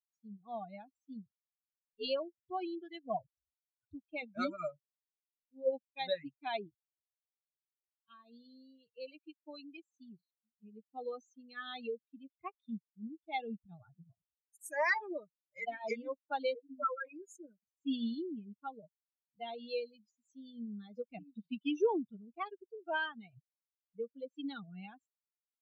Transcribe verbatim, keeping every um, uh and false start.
Sim, ó, é assim. Eu tô indo de volta. Tu quer vir uhum. ou quer Bem. ficar aí? Aí ele ficou indeciso. Ele falou assim, ah, eu queria ficar aqui. Eu não quero ir pra lá de volta. Sério? Ele, Daí ele, eu falei assim, ele falou isso? Sim, ele falou. Daí ele disse assim, mas eu quero que tu fique junto. Eu não quero que tu vá, né? Daí eu falei assim, não, é assim.